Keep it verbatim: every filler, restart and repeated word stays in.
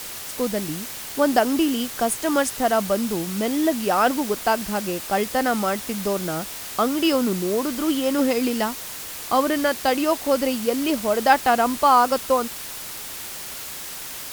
ದಲ್ಲಿ ಒಂದ್ ಅಂಗ್ಡಿಲಿ ಕಸ್ಟಮರ್ಸ್ ಥರ ಬಂದು ಮೆಲ್ಲಗ್ ಯಾರ್ಗೂ ಗೊತ್ತಾಗ್ದ್ ಹಾಗೆ ಕಳ್ತನ ಮಾಡ್ತಿದ್ದೋರ್ನ ಅಂಗ್ಡಿಯೋನು ನೋಡುದ್ರೂ ಏನೂ ಹೇಳ್ಲಿಲ್ಲ. ಅವ್ರನ್ನ ತಡ್ಯೋಕ್ ಹೋದ್ರೆ ಎಲ್ಲಿ ಹೊಡ್ದಾಟ ರಂಪ ಆಗತ್ತೋ ಅಂತ